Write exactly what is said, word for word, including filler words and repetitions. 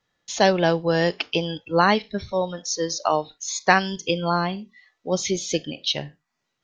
Solo work in live performances of "Stand in Line" was his signature.